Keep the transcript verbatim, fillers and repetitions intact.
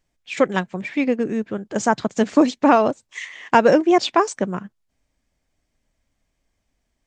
stundenlang vorm Spiegel geübt und es sah trotzdem furchtbar aus. Aber irgendwie hat es Spaß gemacht.